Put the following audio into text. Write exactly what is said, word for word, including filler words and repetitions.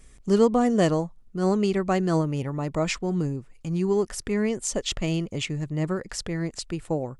Little by little, millimeter by millimeter, my brush will move, and you will experience such pain as you have never experienced before.